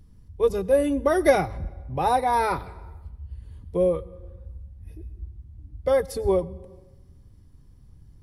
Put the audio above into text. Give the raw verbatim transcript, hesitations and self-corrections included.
What's the thing? Burger. Burger. But back to what